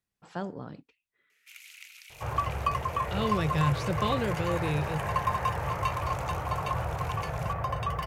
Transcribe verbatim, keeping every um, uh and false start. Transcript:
felt like. Oh my gosh, the vulnerability is